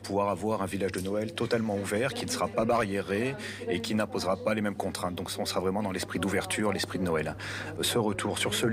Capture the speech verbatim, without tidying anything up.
pouvoir avoir un village de Noël totalement ouvert, qui ne sera pas barriéré et qui n'imposera pas les mêmes contraintes. Donc on sera vraiment dans l'esprit d'ouverture, l'esprit de Noël. Ce retour sur ce